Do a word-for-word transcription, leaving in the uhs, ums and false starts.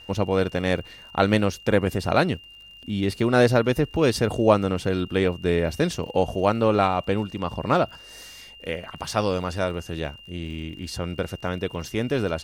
vamos a poder tener al menos tres veces al año. Y es que una de esas veces puede ser jugándonos el playoff de ascenso o jugando la penúltima jornada. Eh, ha pasado demasiadas veces ya y, y son perfectamente conscientes de la